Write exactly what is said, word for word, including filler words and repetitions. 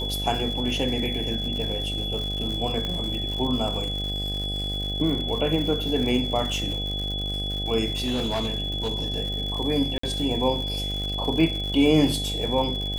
স্থানীয় পুলিশের মেবি একটু হেল্প নিতে হয়েছিল, যতদূর মনে করো, আমি যদি ভুল না পাই। হুম ওটা কিন্তু হচ্ছে যে মেইন পার্ট ছিল ওই সিজন ওয়ানের বলতে চাই। খুবই ইন্টারেস্টিং এবং খুবই টেন্সড এবং